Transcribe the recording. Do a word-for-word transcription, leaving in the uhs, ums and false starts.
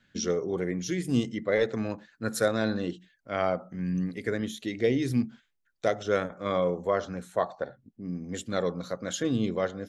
ниже уровень жизни, и поэтому национальный экономический эгоизм также важный фактор международных отношений, важный